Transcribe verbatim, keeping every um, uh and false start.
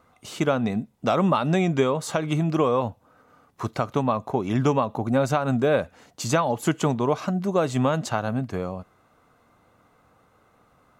희라님, 나름 만능인데요. 살기 힘들어요. 부탁도 많고 일도 많고 그냥 사는데 지장 없을 정도로 한두 가지만 잘하면 돼요.